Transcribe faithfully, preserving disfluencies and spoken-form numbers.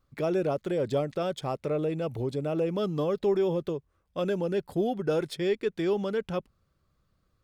ગઈકાલે રાત્રે અજાણતાં છાત્રાલયના ભોજનાલયમાં નળ તોડ્યો હતો અને મને ખૂબ ડર છે કે તેઓ મને ઠપ